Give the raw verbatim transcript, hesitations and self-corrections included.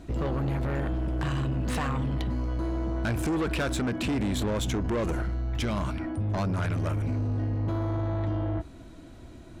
People were never um, found. And Thula Katsimatides lost her brother, John, on nine eleven.